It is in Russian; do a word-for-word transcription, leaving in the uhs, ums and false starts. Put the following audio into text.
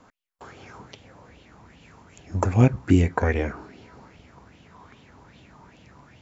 два пекаря